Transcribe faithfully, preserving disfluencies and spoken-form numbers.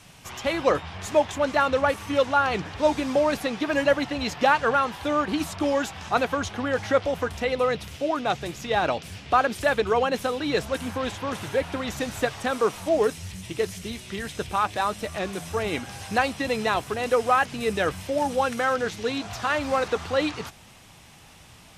Taylor smokes one down the right field line. Logan Morrison giving it everything he's got around third. He scores on the first career triple for Taylor. It's four nothing Seattle. Bottom seven, Roenis Elias looking for his first victory since September fourth. He gets Steve Pearce to pop out to end the frame. Ninth inning now, Fernando Rodney in there. four one Mariners lead. Tying run at the plate. It's